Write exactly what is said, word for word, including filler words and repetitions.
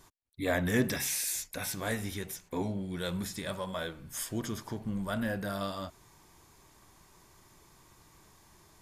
Ja, ne, das, das weiß ich jetzt. Oh, da müsste ich einfach mal Fotos gucken, wann er da.